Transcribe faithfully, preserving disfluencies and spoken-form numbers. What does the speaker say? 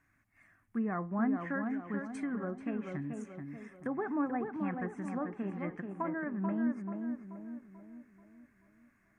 We are one we are church one with two locations. locations. The Whitmore Lake campus is located at the corner of Main Street.